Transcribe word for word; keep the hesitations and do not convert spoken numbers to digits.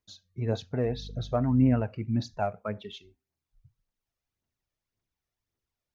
i després es van unir a l'equip més tard, vaig llegir.